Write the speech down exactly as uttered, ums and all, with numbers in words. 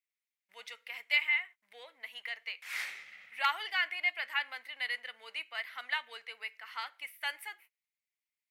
वो जो कहते हैं वो नहीं करते। राहुल गांधी ने प्रधानमंत्री नरेंद्र मोदी पर हमला बोलते हुए कहा कि संसद